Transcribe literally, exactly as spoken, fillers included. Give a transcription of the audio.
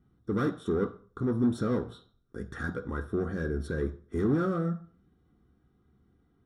The right sort come of themselves. They tap at my forehead and say, "Here we are."